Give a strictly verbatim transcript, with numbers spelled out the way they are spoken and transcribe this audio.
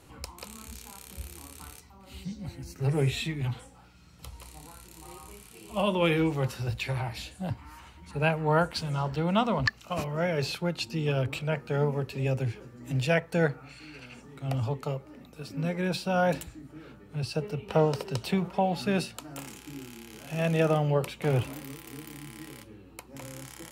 It's literally shooting all the way over to the trash. So that works, and I'll do another one. All right, I switched the uh, connector over to the other injector. Gonna hook up this negative side. I'm gonna set the pulse to two pulses, and the other one works good.